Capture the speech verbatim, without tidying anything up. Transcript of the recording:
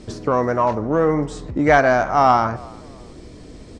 Just throw them in all the rooms. You gotta uh,